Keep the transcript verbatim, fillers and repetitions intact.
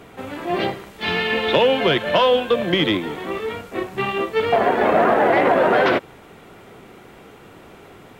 So they called a meeting.